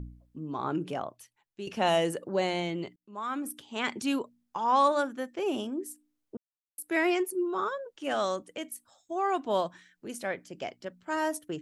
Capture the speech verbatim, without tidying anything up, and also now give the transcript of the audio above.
mom guilt, because when moms can't do all of the things, we experience mom guilt. It's horrible. We start to get depressed. We